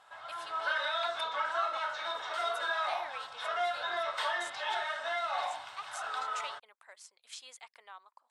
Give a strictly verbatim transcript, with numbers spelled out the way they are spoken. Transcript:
If you put everyone on it, it's a very different thing from last time. It's an excellent trait in a person if she is economical.